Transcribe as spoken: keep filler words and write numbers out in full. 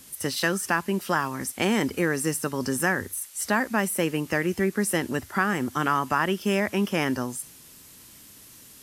to show-stopping flowers and irresistible desserts, start by saving thirty-three percent with Prime on all body care and candles.